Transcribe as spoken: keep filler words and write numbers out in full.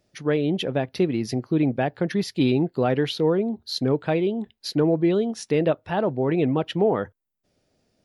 range of activities, including backcountry skiing, glider soaring, snow kiting, snowmobiling, stand-up paddleboarding, and much more.